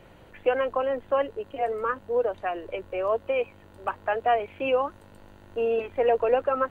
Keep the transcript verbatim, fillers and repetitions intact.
reaccionan con el sol y quedan más duros, o sea, el, el pegote es bastante adhesivo y se lo coloca más